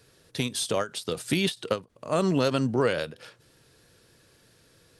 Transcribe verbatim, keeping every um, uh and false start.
starts the Feast of Unleavened Bread.